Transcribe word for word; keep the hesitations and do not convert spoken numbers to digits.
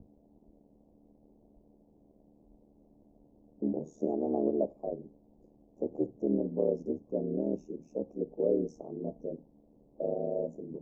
بص يعني انا اقول لك حاجة، فكرت ان البرازيل كان ماشي بشكل كويس عامة آه في